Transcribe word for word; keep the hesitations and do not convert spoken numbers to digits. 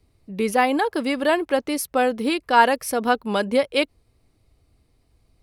डिजाइनक विवरण प्रतिस्पर्धी कारकसभक मध्य एक